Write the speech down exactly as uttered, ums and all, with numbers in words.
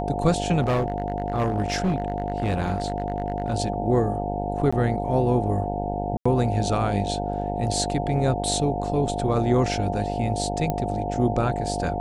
The question about our retreat, he had asked, as it were, quivering all over, rolling his eyes, and skipping up so close to Alyosha that he instinctively drew back a step.